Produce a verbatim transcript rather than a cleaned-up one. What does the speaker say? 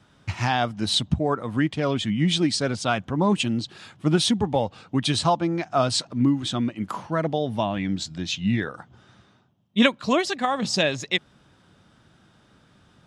have the support of retailers who usually set aside promotions for the Super Bowl, which is helping us move some incredible volumes this year. You know, Clarissa Carver says if